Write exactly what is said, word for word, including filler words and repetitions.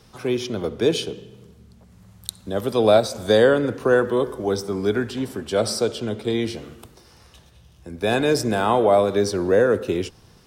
Creation of a bishop. Nevertheless, there in the prayer book was the liturgy for just such an occasion. And then as now, while it is a rare occasion,